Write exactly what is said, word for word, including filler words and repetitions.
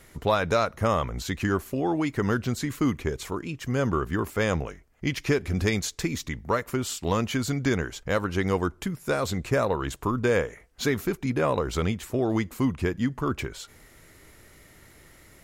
Supply dot com and secure four-week emergency food kits for each member of your family. Each kit contains tasty breakfasts, lunches, and dinners, averaging over two thousand calories per day. Save fifty dollars on each four-week food kit you purchase.